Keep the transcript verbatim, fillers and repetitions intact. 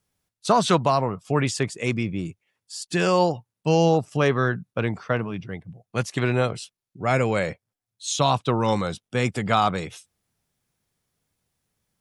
It's also bottled at forty-six A B V. Still full flavored, but incredibly drinkable. Let's give it a nose right away. Soft aromas, baked agave,